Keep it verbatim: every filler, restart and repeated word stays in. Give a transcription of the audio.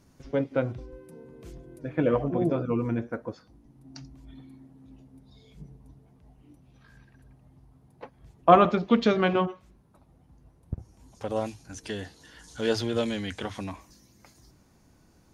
Cuentan. Déjale bajo un poquito uh. de volumen a esta cosa. Ah, no te escuchas, Meno. Perdón, es que había subido a mi micrófono.